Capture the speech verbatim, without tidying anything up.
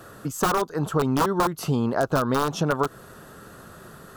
He settled into a new routine at their mansion of